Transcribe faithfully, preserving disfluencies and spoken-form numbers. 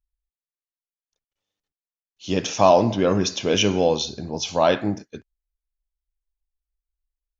He had found where his treasure was, and was frightened at